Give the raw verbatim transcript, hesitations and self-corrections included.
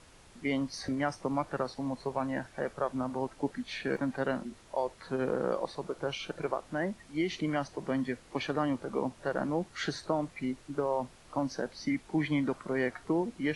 Więc miasto ma teraz umocowanie prawne, aby odkupić ten teren od osoby też prywatnej. Jeśli miasto będzie w posiadaniu tego terenu, przystąpi do koncepcji, później do projektu.